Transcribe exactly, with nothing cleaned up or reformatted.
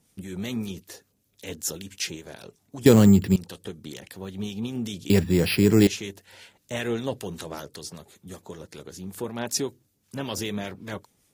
hogy ő mennyit edz a Lipcsével, ugyanannyit, mint a többiek, vagy még mindig érzi a sérülését, erről naponta változnak gyakorlatilag az információk. Nem azért, mert